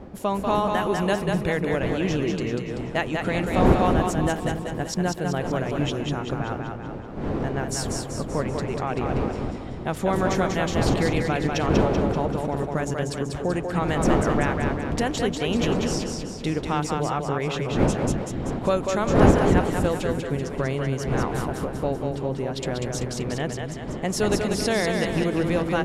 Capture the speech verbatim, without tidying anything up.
phone call, that was nothing compared to what I usually do. That Ukraine phone call, that's nothing. That's nothing like what I usually talk about. And that's according to the audio. Now, former Trump National Security Advisor John Bolton called the former president's reported comments on Iraq potentially dangerous due to possible operational reasons. Quote, Trump doesn't have a filter between his brain and his mouth, that's what Bolton told the Australian sixty minutes. And so the concern that he would reveal